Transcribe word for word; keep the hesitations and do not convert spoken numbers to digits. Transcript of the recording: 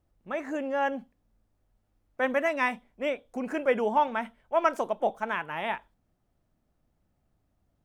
ไม่คืนเงินเป็นไปได้ไงนี่คุณขึ้นไปดูห้องไหมว่ามันสกปรกขนาดไหนอ่ะ